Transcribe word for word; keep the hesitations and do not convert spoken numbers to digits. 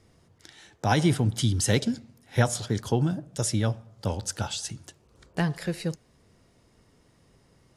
Beide vom Team Segel, herzlich willkommen, dass ihr hier zu Gast seid. Danke für